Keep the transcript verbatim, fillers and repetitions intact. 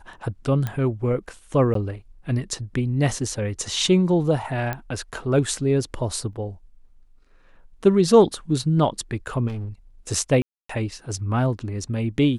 had done her work thoroughly, and it had been necessary to shingle the hair as closely as possible. The result was not becoming, to state the case as mildly as may be.